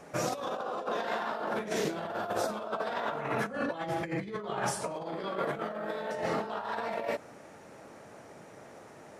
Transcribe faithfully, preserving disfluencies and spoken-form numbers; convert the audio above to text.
Slow down, Krishna, slow down. Your current life may be your last. All your current life.